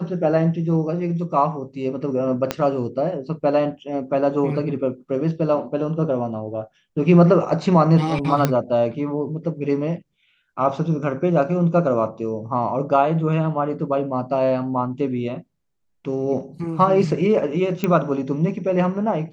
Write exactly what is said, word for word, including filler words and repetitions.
सबसे पहला एंट्री जो होगा, जो जो काफ होती है, मतलब अ, बछड़ा जो होता है, सब पहला एंट- अ, पहला जो होता है कि हम्म, प्रवेश पहला पहले उनका करवाना होगा। जो कि मतलब अच्छी मान्य हाँ हाँ माना हाँ। जाता है कि वो मतलब गृह में आप सबसे घर पे जाके उनका करवाते हो। हाँ, और गाय जो है हमारी तो भाई माता है, हम मानते भी हैं। तो हम्म हाँ, हम्म इस हम्म। ये ये अच्छी बात बोली तुमने कि पहले हम ना एक